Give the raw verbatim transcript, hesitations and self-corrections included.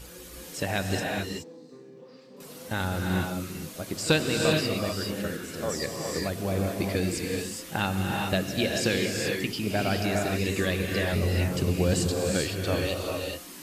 to have this. Um, like it's certainly above celebrity, for instance. Oh yeah, but like way more because um, that's yeah. So, so thinking about ideas that are going to drag it down or lead to the worst versions of it.